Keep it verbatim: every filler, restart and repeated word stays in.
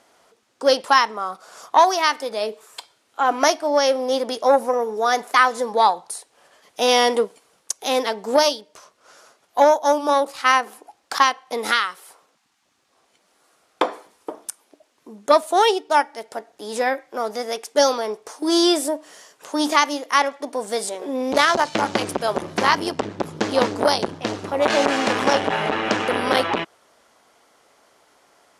Great plasma. All we have today, a microwave need to be over one thousand watts. And, and a grape almost have cut in half. Before you start this procedure, no, this experiment, please, please have you out of supervision. Now let's start the experiment. Grab your, your grape and put it in the microwave. The mic